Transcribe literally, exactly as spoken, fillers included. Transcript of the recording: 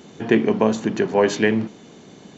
take a bus to Jervois Lane?